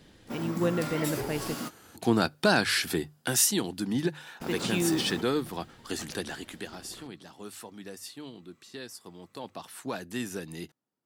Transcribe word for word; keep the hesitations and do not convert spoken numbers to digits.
qu'on n'a pas achevé. Ainsi, en deux mille, avec l'un de ses chefs-d'œuvre, résultat de la récupération et de la reformulation de pièces remontant parfois à des années.